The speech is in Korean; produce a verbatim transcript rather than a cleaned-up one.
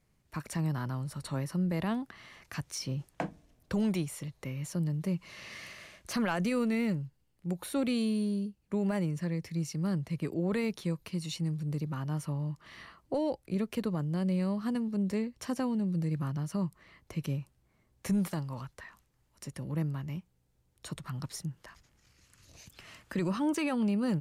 박창현 아나운서 저의 선배랑 같이 동디 있을 때 했었는데 참 라디오는 목소리로만 인사를 드리지만 되게 오래 기억해 주시는 분들이 많아서 어? 이렇게도 만나네요 하는 분들, 찾아오는 분들이 많아서 되게 든든한 것 같아요. 어쨌든 오랜만에 저도 반갑습니다. 그리고 황재경님은